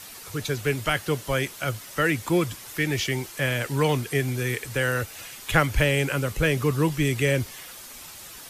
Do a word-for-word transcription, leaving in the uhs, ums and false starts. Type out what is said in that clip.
which has been backed up by a very good finishing uh, run in the, their campaign, and they're playing good rugby again.